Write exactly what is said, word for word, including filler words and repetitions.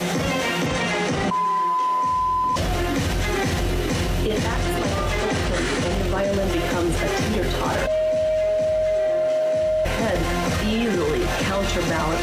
It acts like a fulcrum and the violin becomes a teeter-totter. Head easily counterbalance